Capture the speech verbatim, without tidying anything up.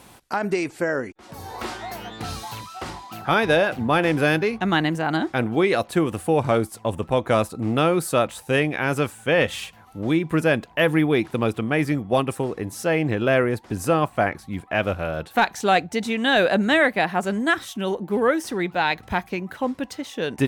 I'm Dave Ferry. Hi there, my name's Andy. And my name's Anna. And we are two of the four hosts of the podcast No Such Thing as a Fish. We present every week the most amazing, wonderful, insane, hilarious, bizarre facts you've ever heard. Facts like, did you know America has a national grocery bag packing competition? Did